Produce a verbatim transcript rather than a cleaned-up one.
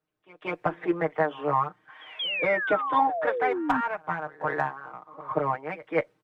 και, και επαφή με τα ζώα. Ε, και αυτό κρατάει πάρα πάρα πολλά χρόνια και